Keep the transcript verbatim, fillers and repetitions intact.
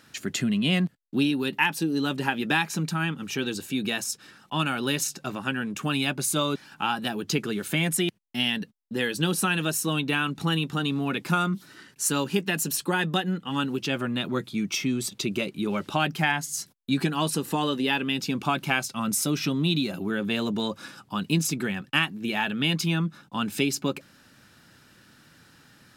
for tuning in. We would absolutely love to have you back sometime. I'm sure there's a few guests on our list of one hundred twenty episodes uh, that would tickle your fancy. And there is no sign of us slowing down. Plenty, plenty more to come. So hit that subscribe button on whichever network you choose to get your podcasts. You can also follow the Adamantium Podcast on social media. We're available on Instagram at The Adamantium, on Facebook